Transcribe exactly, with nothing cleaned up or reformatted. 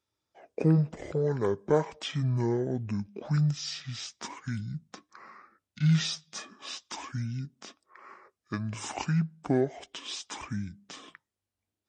Comprend la partie nord de Quincy Street, East Street and Freeport Street.